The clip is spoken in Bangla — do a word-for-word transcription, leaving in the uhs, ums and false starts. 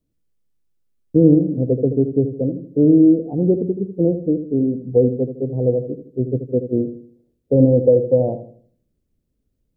হুম, এটা একটা গুড কোয়েশ্চেন। তুই আমি যতটুকু শুনেছি তুই বই পড়তে ভালোবাসিস, এই ক্ষেত্রে তুই প্রেমের কয়েকটা